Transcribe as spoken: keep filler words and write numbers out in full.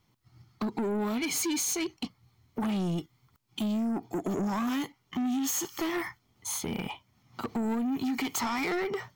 What is he saying? Wait, you want me to sit there? Say, wouldn't you get tired?